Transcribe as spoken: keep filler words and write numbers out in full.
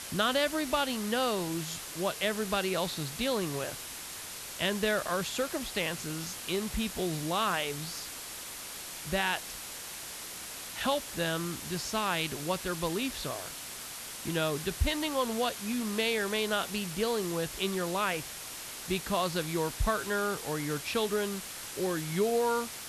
Not everybody knows what everybody else is dealing with. And there are circumstances in people's lives that help them decide what their beliefs are. You know, depending on what you may or may not be dealing with in your life because of your partner or your children or your